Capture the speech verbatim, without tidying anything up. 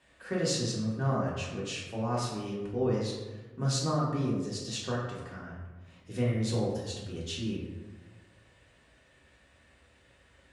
Criticism of knowledge, which philosophy employs, must not be of this destructive kind, if any result is to be achieved.